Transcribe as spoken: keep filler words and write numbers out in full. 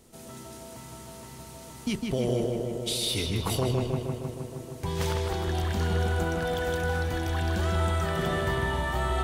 一波闲空。